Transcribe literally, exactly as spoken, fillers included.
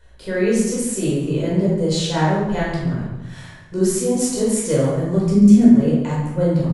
Curious to see the end of this shadow pantomime, Lucien stood still and looked intently at the window.